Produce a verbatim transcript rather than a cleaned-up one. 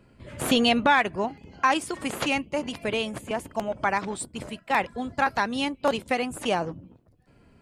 Sin embargo, hay suficientes diferencias como para justificar un tratamiento diferenciado.